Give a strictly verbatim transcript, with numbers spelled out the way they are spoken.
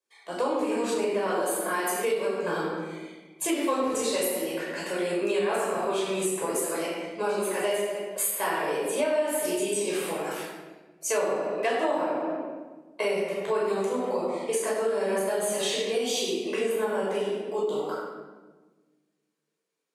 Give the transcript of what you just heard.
Потом в Южный Даллас, а теперь вот нам. Телефон-путешественник, который ни разу, похоже, не использовали. Можно сказать, старое дело среди телефонов. Все, готово. Эд поднял трубку, из которой раздался шипящий, грязноватый гудок.